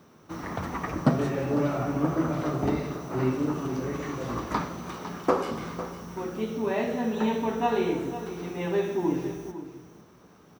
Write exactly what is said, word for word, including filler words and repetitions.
Porque tu és a minha fortaleza e meu refúgio.